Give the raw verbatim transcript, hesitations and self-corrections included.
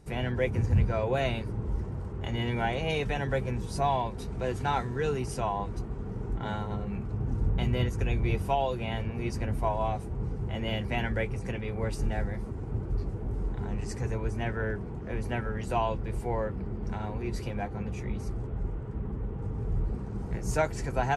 phantom braking is going to go away. And then they're like, hey, phantom braking is solved, but it's not really solved. Um, and then it's going to be a fall again, leaves going to fall off, and then phantom brake is going to be worse than ever. Uh, just because it was never, it was never resolved before uh, leaves came back on the trees. And it sucks because I had